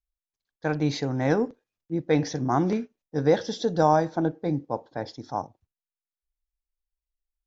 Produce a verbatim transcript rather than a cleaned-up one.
Tradisjoneel wie Pinkstermoandei de wichtichste dei fan it Pinkpopfestival.